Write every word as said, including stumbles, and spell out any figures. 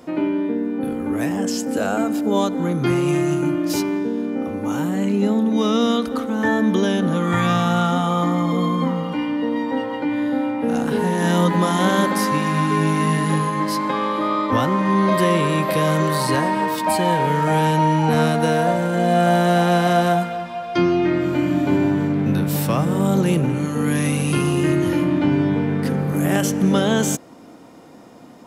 The rest of what remains of my own world crumbling around. I held my tears. One day comes after another. The falling rain caressed my